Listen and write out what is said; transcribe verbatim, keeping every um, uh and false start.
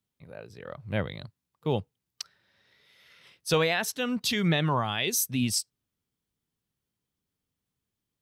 Make that a zero. There we go. Cool. So I asked him to memorize these